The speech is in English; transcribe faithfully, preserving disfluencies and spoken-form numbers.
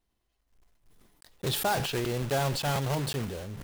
His factory in downtown Huntingdon